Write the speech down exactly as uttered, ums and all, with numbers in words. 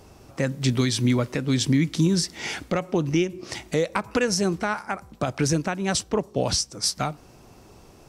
de dois mil até dois mil e quinze, para poder é, apresentar, para apresentarem as propostas, tá?